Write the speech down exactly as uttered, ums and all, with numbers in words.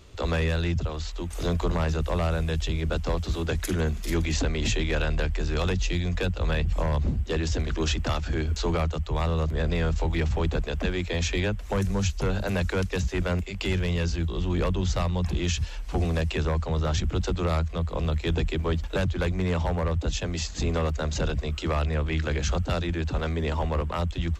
amelyen létrehoztuk az önkormányzat alárendeltségébe tartozó, de külön jogi személyiséggel rendelkező alegységünket, amely a Gyergyószentmiklósi Távhő szolgáltató vállalat néven fogja folytatni a tevékenységet. Majd most ennek következtében kérvényezzük az új adószámot, és fogunk neki az alkalmazási procedúráknak annak érdekében, hogy lehetőleg minél hamarabb, tehát semmi szín alatt nem szeretnénk kivárni a végleges határidőt, hanem minél hamarabb át tudjuk